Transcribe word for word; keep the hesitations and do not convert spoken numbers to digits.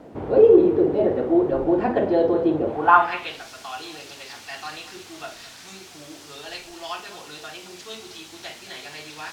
เฮ้ยตื่นเต้นเดี๋ยวกูเดี๋ยวกูถ้าเกิดเจอตัวจริงเดี๋ยวกูเล่าให้เป็นแบบสตอรี่เลยไปเลยครับแต่ตอนนี้คือกูแบบมึงหูเหออะไรกูร้อนไปหมดเลยตอนนี้มึงช่วยกูทีกูแจกที่ไหนยังไงดีวะ